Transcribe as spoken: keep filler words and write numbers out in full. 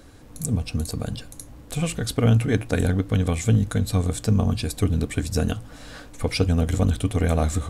Zobaczymy, co będzie. Troszeczkę eksperymentuję tutaj jakby, ponieważ wynik końcowy w tym momencie jest trudny do przewidzenia. W poprzednio nagrywanych tutorialach